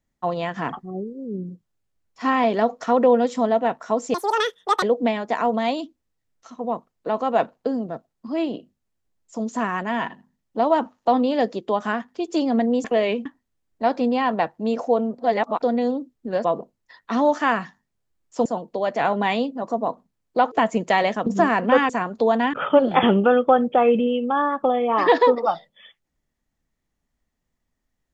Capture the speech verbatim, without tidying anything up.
เอาเงี้ยค่ะอ๋อใช่แล้วเขาโดนรถชนแล้วแบบเขาเสียชีวิตแล้วนะลูกแมวจะเอาไหมเขาบอกเราก็แบบอึ้งแบบเฮ้ยสงสารอ่ะแล้วแบบตอนนี้เหลือกี่ตัวคะที่จริงอ่ะมันมีเลยแล้วทีเนี้ยแบบมีคนเปิดแล้วบอกตัวนึงเหลือบอกเอาค่ะส่งสองตัวจะเอาไหมเราก็บอกเราตัดสินใจเลยค่ะสงสารมากสามตัวนะคุณอืม แอมเป็นคนใจดีมากเลยอ่ะคือแบบ